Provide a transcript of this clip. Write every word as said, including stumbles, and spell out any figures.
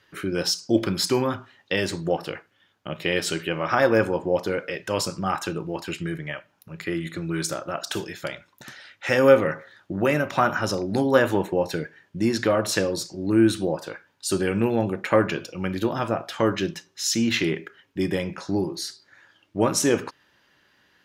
through this open stoma is water. Okay, so if you have a high level of water, it doesn't matter that water is moving out. Okay, you can lose that, that's totally fine. However, when a plant has a low level of water, these guard cells lose water, so they're no longer turgid, and when they don't have that turgid C shape, they then close. Once they have